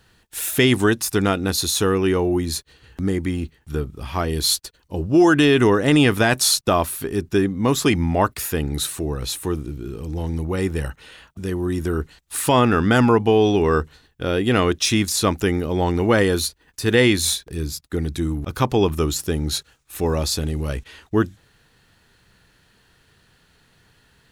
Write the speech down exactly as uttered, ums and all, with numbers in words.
favorites. They're not necessarily always maybe the highest awarded or any of that stuff. It, they mostly mark things for us for the, along the way there. They were either fun or memorable or, uh, you know, achieved something along the way, as today's is going to do a couple of those things for us anyway. We're